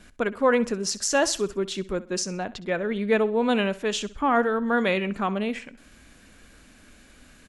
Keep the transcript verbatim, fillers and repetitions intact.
But according to the success with which you put this and that together, you get a woman and a fish apart or a mermaid in combination.